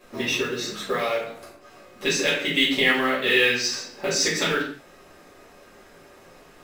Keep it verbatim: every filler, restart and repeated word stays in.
Be sure to subscribe. This F P V camera is has six hundred